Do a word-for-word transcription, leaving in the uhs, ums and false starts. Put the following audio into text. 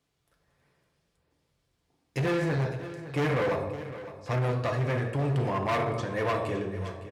Edellisellä kerralla saimme ottaa hivenen tuntumaan Markuksen evankeliumia.